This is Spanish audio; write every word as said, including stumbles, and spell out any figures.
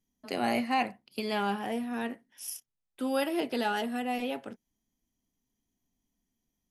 te va a dejar. ¿Quién la vas a dejar? Tú eres el que la va a dejar a ella por